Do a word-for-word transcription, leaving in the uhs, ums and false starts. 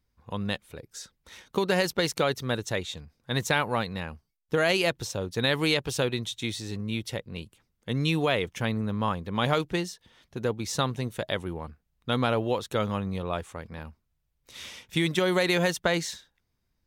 on Netflix, called The Headspace Guide to Meditation, and it's out right now. There are eight episodes, and every episode introduces a new technique, a new way of training the mind, and my hope is that there'll be something for everyone, no matter what's going on in your life right now. If you enjoy Radio Headspace,